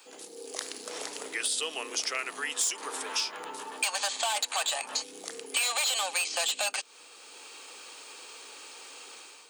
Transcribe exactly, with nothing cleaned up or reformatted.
I guess someone was trying to breed superfish. It was a side project. The original research focused